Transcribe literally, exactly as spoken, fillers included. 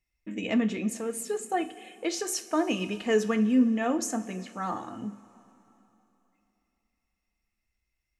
the imaging. So it's just like it's just funny because when you know something's wrong